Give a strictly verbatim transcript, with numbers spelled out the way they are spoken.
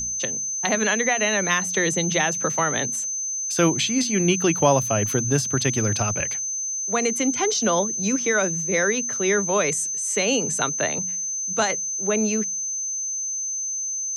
I have an undergrad and a master's in jazz performance. So she's uniquely qualified for this particular topic. When it's intentional, you hear a very clear voice saying something. But when you